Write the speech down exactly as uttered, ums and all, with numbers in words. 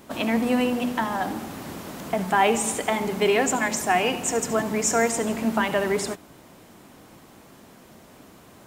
Interviewing um, advice and videos on our site, so it's one resource and you can find other resources.